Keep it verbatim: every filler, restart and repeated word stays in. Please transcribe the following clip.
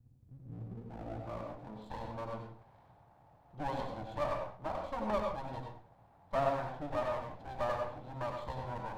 Not so much when you find two dollars, three dollars, you might save on it.